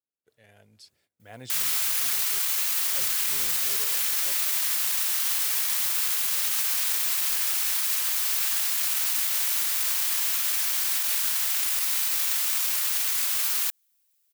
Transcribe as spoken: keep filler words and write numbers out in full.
and management and leadership. I've really enjoyed it, and it's helped.